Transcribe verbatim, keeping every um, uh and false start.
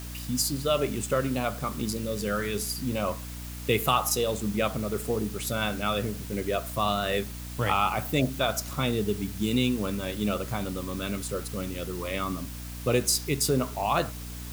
pieces of it. You're starting to have companies in those areas, you know, they thought sales would be up another forty percent. Now they think they're going to be up five. Right. Uh, I think that's kind of the beginning when the, you know, the kind of the momentum starts going the other way on them. But it's it's an odd